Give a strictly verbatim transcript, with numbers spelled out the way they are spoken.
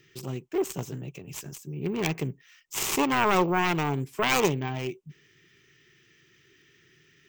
was like, this doesn't make any sense to me. You mean I can sin all I want on Friday night,